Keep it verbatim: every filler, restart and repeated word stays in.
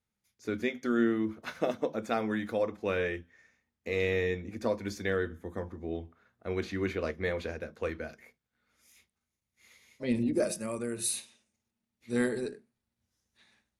So think through a time where you called a play, and you can talk through the scenario if you feel comfortable, in which you wish you're like, man, I wish I had that play back. I mean, you guys know there's there